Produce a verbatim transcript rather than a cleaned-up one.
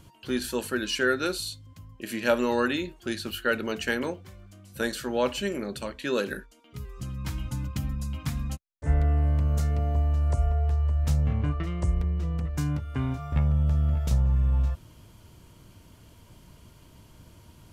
Please feel free to share this. If you haven't already, please subscribe to my channel. Thanks for watching, and I'll talk to you later.